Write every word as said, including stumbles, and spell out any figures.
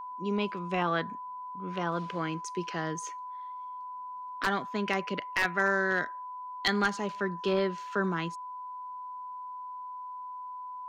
you make valid, valid points, because I don't think I could ever, unless I forgive for my